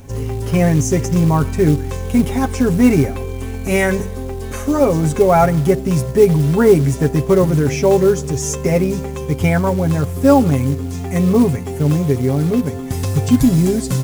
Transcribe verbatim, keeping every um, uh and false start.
Canon six D Mark two can capture video, and pros go out and get these big rigs that they put over their shoulders to steady the camera when they're filming and moving, filming video and moving. But you can use